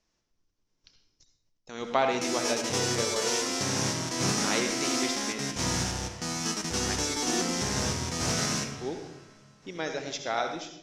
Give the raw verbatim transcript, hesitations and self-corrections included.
Então eu parei de guardar dinheiro e agora aí tem investimentos mais seguros, um pouco, e mais arriscados,